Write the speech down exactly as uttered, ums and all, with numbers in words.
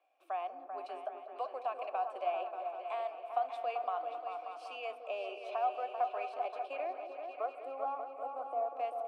Friend, which is the book we're talking about today, and Feng Shui Mommy. She is a childbirth preparation educator, birth doula, hypnotherapist,